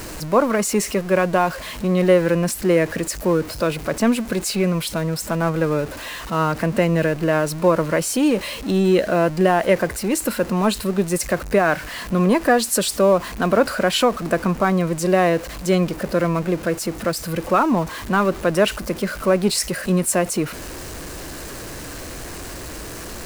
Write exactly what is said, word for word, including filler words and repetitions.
Сбор в российских городах Unilever и Nestlé критикуют тоже по тем же причинам, что они устанавливают а, контейнеры для сбора в России, и а, для экоактивистов это может выглядеть как пиар. Но мне кажется, что, наоборот, хорошо, когда компания выделяет деньги, которые могли пойти просто в рекламу, на вот поддержку таких экологических инициатив.